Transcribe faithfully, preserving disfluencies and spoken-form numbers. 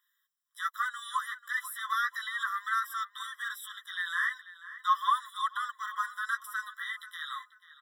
जखन ओ एकैस सेवाक लेल हमरा सँ दू बेर शुल्क लेलनि तऽ हम होटल प्रबंधनक संग भेंट केलहुँ।